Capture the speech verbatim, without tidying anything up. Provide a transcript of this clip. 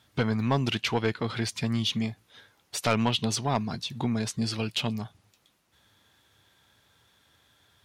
Pewien mądry człowiek o chrystianizmie: stal można złamać, guma jest niezwalczona.